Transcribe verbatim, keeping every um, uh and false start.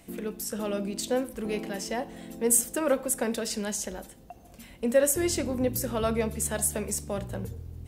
profilu psychologicznym w drugiej klasie, więc w tym roku skończę osiemnaście lat. Interesuję się głównie psychologią, pisarstwem i sportem.